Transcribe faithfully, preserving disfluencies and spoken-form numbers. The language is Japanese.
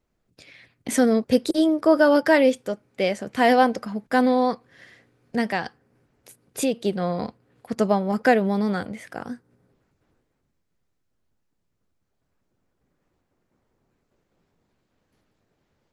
その北京語がわかる人って、そう台湾とか他のなんか地域の言葉もわかるものなんですか？